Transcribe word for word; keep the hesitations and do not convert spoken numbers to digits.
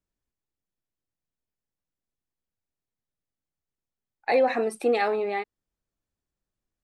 ايوه حمستيني قوي يعني.